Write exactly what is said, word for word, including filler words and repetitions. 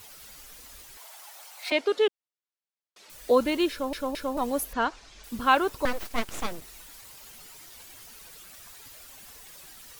সেতুটি ওদেরই সংস্থা ভারত কনস্ট্রাকশন।